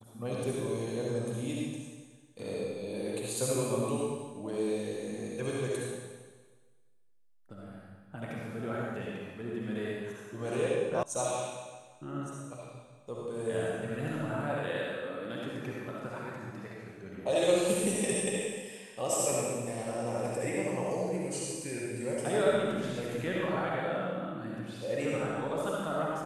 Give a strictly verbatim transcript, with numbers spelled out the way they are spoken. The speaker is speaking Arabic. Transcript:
يونايتد وريال مدريد، آه، كريستيانو رونالدو وديفيد بيكهام. طيب انا كان في بالي واحد تاني، في بالي دي ماريا. دي ماريا، لا صح. آه. صح. طب يعني دي آه، ماريا لما راح يونايتد دي كانت من اكتر الحاجات المضحكه في الدنيا. ايوه. اصلا انا انا أنا تقريبا انا عمري ما شفت فيديوهات ايوه يا ابني، انت مش ليه. هتفتكر له حاجه، لا لا لا، ما انت مش هتفتكر له تقريبا. حاجه، هو اصلا كان راح